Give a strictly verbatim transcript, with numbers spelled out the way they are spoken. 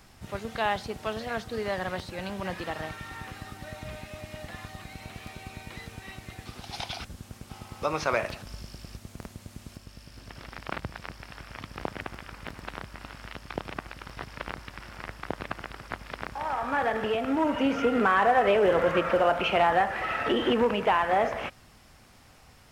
Suposo que si et poses a l'estudi de gravació ningú no tira res. Vamos a ver. Home, d'en dient moltíssim, mare de Déu, i el que has dit tota la pixarada, i, i vomitades.